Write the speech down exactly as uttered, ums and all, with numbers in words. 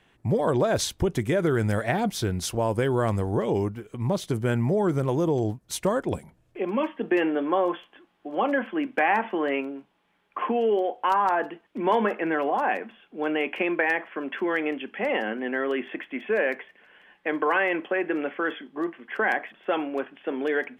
more or less put together in their absence while they were on the road must have been more than a little startling. It must have been the most wonderfully baffling, cool, odd moment in their lives when they came back from touring in Japan in early sixty-six, and Brian played them the first group of tracks, some with some lyric